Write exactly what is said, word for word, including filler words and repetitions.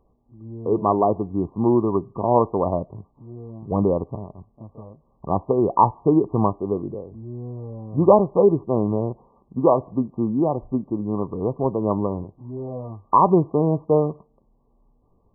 Yeah. Make my life is just smoother regardless of what happens. Yeah. One day at a time. That's right. And I say it. I say it to myself every day. Yeah. You got to say this thing, man. You got to speak to. You got to speak to the universe. That's one thing I'm learning. Yeah. I've been saying stuff